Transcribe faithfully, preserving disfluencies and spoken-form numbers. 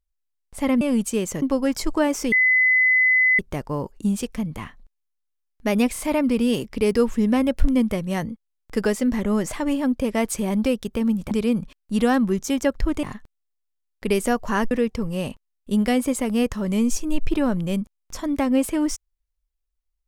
사람의 의지에서 행복을 추구할 수 있다고 인식한다. 만약 사람들이 그래도 불만을 품는다면 그것은 바로 사회 형태가 제한되어 있기 때문이다. 그들은 이러한 물질적 토대다. 그래서 과학을 통해 인간 세상에 더는 신이 필요 없는 천당을 세울 수